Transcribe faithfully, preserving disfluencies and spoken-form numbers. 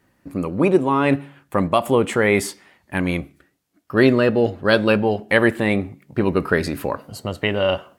From the weeded line from Buffalo Trace, I mean, green label, red label, everything people go crazy for. This must be the